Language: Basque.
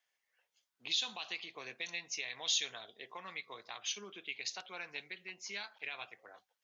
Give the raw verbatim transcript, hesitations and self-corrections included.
Gizon batekiko dependentzia emozional, ekonomiko eta absolututik estatuaren dependentzia erabatekora.